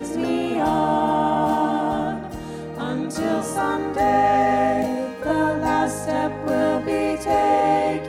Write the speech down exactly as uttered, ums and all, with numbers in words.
me on until someday the last step will be taken.